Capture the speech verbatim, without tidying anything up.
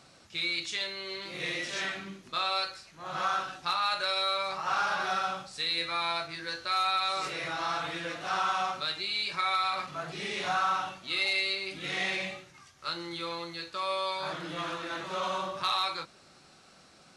Kechin, Kechin, Mat, Mat, Pada, Pada, Seva Bhirata, Seva Bhirata, Badiha, Badiha, Ye, Ye, Anyonyato, Anyonyato, Bhaga.